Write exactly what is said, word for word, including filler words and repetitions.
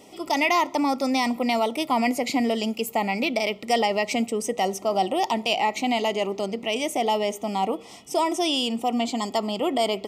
మీకు కన్నడ అర్థమవుతుంది అనుకునే వాళ్ళకి కామెంట్ సెక్షన్లో లింక్ ఇస్తానండి. డైరెక్ట్గా లైవ్ యాక్షన్ చూసి తెలుసుకోగలరు. అంటే యాక్షన్ ఎలా జరుగుతుంది, ప్రైజెస్ ఎలా వేస్తున్నారు, సో అండ్ సో ఈ ఇన్ఫర్మేషన్ అంతా మీరు డైరెక్ట్